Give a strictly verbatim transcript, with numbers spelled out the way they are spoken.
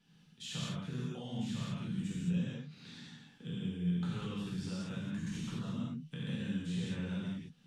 şarkı on şarkı gücünde e, kralı zaten güçlü kılanan en önemli şeylerden